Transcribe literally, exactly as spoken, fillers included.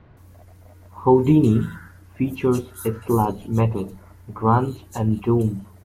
"Houdini" features a sludge metal, grunge and doom.